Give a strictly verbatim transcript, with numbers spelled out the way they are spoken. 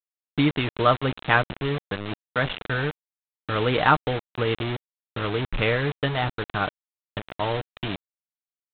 see these lovely cabbages and these fresh herbs, early apples, ladies, early pears and apricots, and all tea.